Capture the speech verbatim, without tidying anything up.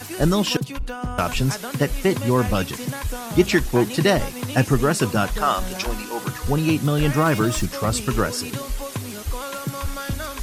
and they'll show you options that fit your budget. Get your quote today at Progressive dot com to join the over twenty-eight million drivers who trust Progressive.